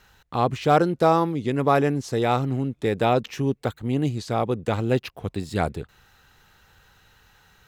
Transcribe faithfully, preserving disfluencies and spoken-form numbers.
آبشارن تام یِنہٕ والٮ۪ن سیاحن ہُنٛد تعداد چھُ تخمینہٕ حسابہٕ دہَ لچھ کھۄتہٕ زِیٛادٕ۔